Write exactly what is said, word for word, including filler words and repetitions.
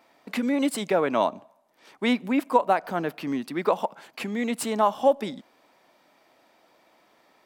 a community going on. We, we've got that kind of community. We've got ho- community in our hobby.